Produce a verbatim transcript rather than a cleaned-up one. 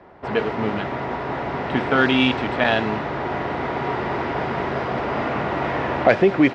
It's a bit with movement. two thirty, two ten. I think we've